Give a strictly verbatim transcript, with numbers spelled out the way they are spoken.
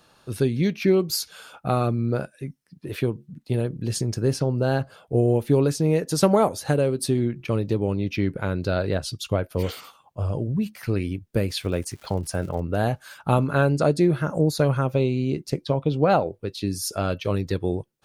the YouTubes, um, if you're, you know, listening to this on there, or if you're listening it to somewhere else, head over to Johnny Dibble on YouTube and uh, yeah, subscribe for uh, weekly bass related content on there. Um, and I do ha- also have a TikTok as well, which is uh, Johnny Dibble